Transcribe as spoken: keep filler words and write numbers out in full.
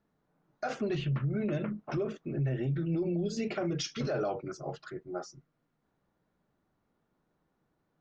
Öffentliche Bühnen durften in der Regel nur Musiker mit Spielerlaubnis auftreten lassen.